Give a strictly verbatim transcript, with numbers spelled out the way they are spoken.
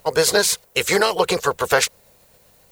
business? If you're not looking for professional